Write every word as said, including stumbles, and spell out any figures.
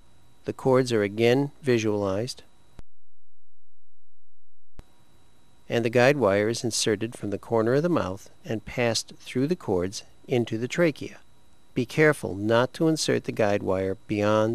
The chords are again visualized, and the guide wire is inserted from the corner of the mouth and passed through the cords into the trachea. Be careful not to insert the guide wire beyond